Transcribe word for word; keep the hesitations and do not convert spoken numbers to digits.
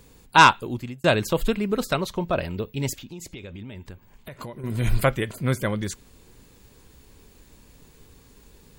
a utilizzare il software libero stanno scomparendo inespi- inspiegabilmente. Ecco, infatti noi stiamo dis-